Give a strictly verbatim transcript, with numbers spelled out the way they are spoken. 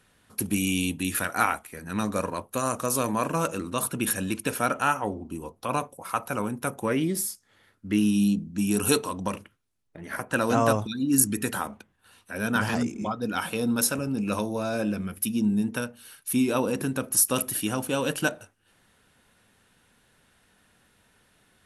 بي بيفرقعك. يعني انا جربتها كذا مرة، الضغط بيخليك تفرقع وبيوترك، وحتى لو انت كويس بي بيرهقك برضه. يعني حتى لو انت اه، كويس بتتعب. يعني انا ده احيانا في حقيقي. بعض الاحيان مثلا اللي هو لما بتيجي ان انت في اوقات انت بتستارت فيها وفي اوقات لا.